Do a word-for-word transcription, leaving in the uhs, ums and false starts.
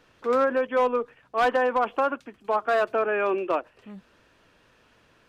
Böyle yolu ayday başladık biz Bakayata rayonunda. Hı.